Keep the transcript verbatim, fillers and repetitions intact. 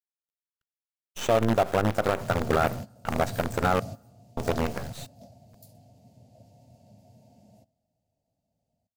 Són de planta rectangular, amb les cantonades arrodonides.